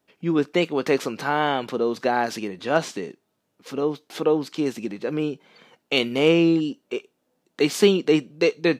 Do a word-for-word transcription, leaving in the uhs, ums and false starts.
you would think it would take some time for those guys to get adjusted, for those for those kids to get it. I mean, and they they seem they they they're